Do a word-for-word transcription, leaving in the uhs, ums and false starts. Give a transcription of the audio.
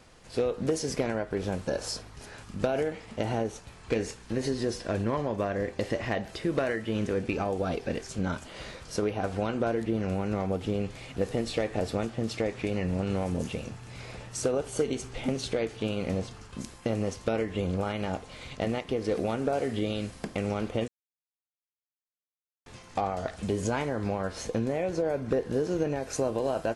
So this is going to represent this. Butter, it has, because this is just a normal butter, if it had two butter genes it would be all white, but it's not. So we have one butter gene and one normal gene. The pinstripe has one pinstripe gene and one normal gene. So let's say these pinstripe gene and this, and this butter gene line up, and that gives it one butter gene and one pinstripe. Our designer morphs, and those are a bit, this is the next level up. That's